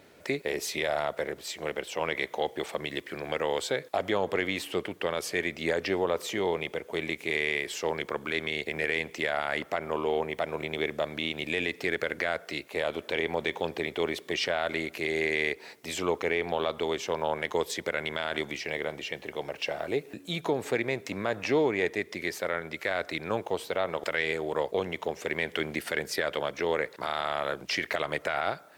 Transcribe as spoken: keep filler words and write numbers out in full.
eh, sia per singole persone che coppie o famiglie più numerose. Abbiamo previsto tutta una serie di agevolazioni per quelli che sono i problemi inerenti ai pannoloni, pannolini per i bambini, le lettiere per gatti, che adotteremo dei contenitori speciali che dislocheremo laddove sono negozi per animali o vicino ai grandi centri commerciali. I conferimenti maggiori ai tetti che saranno indicati non costeranno tre euro ogni conferimento indifferenziato maggiore, ma circa la metà.